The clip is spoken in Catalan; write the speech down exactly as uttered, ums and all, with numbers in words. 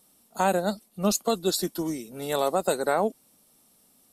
Ara, no es pot destituir ni elevar de grau